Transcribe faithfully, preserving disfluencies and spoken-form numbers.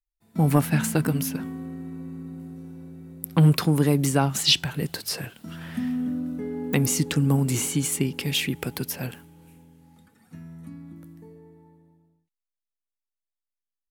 On va faire ça comme ça. On me trouverait bizarre si je parlais toute seule. Même si tout le monde ici sait que je suis pas toute seule.